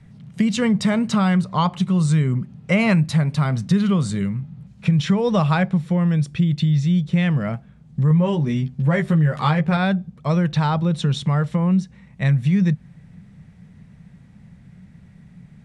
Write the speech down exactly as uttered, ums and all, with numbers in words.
Featuring ten times optical zoom and ten times digital zoom, control the high-performance P T Z camera remotely right from your iPad, other tablets or smartphones, and view the